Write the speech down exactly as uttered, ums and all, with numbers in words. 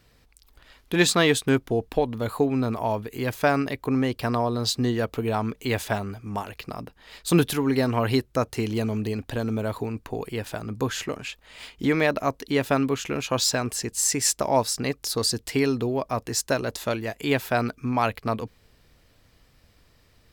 Du lyssnar just nu på poddversionen av E F N Ekonomikanalens nya program E F N Marknad, som du troligen har hittat till genom din prenumeration på E F N Börslunch. I och med att E F N Börslunch har sänt sitt sista avsnitt, så se till då att istället följa E F N Marknad och